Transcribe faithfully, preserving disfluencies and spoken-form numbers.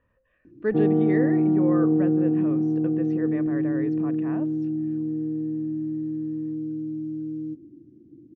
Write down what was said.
Bridget here, your resident host of this here Vampire Diaries podcast.